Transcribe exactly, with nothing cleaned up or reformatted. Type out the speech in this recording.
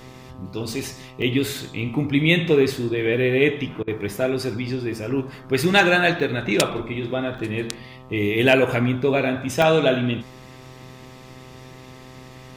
Entonces ellos, en cumplimiento de su deber ético de prestar los servicios de salud, pues una gran alternativa, porque ellos van a tener eh, el alojamiento garantizado, la alimentación